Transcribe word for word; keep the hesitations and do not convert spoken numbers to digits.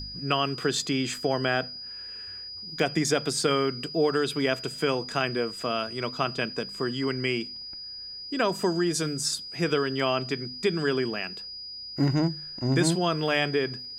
non-prestige format. Got these episode orders we have to fill, kind of, uh, you know, content that for you and me, you know, for reasons hither and yon, didn't didn't really land. Mm-hmm. Mm-hmm. This one landed